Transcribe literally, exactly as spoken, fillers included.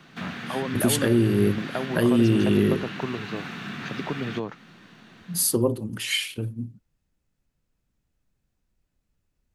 هو من مفيش الاول اي من الاول خالص مخلي اي البطل كله هزار، مخليه كله هزار. بس برضه مش